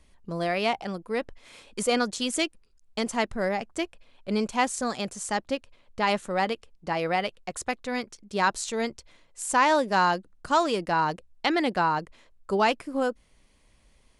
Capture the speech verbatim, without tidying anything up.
malaria, and La Grippe, is analgesic, antipyrectic, an intestinal antiseptic, diaphoretic, diuretic, expectorant, deobstruent, sialagogue, choliagogue, emmenagogue, goicotropic,